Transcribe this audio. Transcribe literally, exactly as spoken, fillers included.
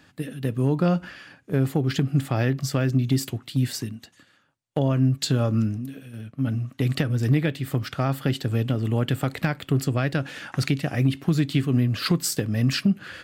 der, der Bürger äh, vor bestimmten Verhaltensweisen, die destruktiv sind. Und ähm, man denkt ja immer sehr negativ vom Strafrecht, da werden also Leute verknackt und so weiter. Es geht ja eigentlich positiv um den Schutz der Menschen